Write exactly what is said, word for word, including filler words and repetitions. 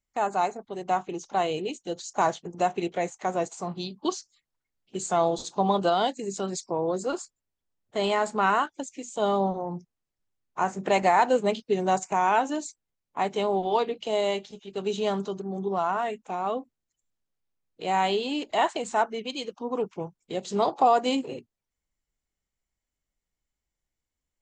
casais para poder dar filhos para eles, de outros casos, para dar filhos para esses casais que são ricos, que são os comandantes e suas esposas. Tem as marcas, que são as empregadas, né, que cuidam das casas. Aí tem o olho, que é que fica vigiando todo mundo lá e tal. E aí, é assim, sabe, dividido por grupo. E a pessoa não pode